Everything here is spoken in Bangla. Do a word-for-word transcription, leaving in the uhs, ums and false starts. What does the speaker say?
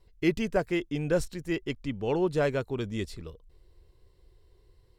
এটি তাকে ইন্ডাস্ট্রিতে একটি বড় জায়গা করে দিয়েছিল।